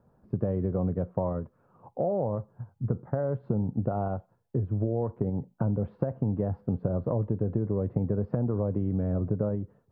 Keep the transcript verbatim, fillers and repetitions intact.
today they're going to get fired. Or the person that is working and they're second guess themselves, oh, did I do the right thing? Did I send the right email? Did I